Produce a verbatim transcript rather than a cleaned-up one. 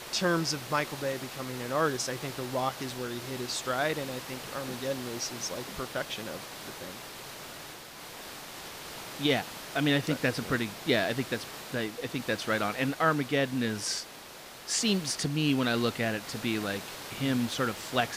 In terms of Michael Bay becoming an artist, I think The Rock is where he hit his stride, and I think Armageddon was his like perfection of the thing. Yeah, I mean, I think that's a pretty. Yeah, I think that's. I, I think that's right on. And Armageddon is seems to me when I look at it to be like him sort of flexing